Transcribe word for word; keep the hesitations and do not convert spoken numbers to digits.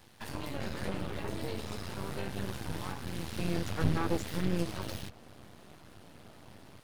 Television, television, are not as linear.